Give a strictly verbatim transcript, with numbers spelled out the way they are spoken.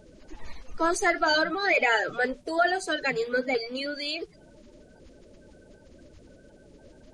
Conservador moderado, mantuvo los organismos del New Deal